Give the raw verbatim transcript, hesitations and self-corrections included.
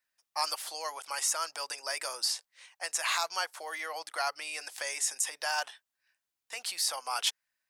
on the floor with my son building Legos, and to have my four-year-old grab me in the face and say, "Dad, thank you so much.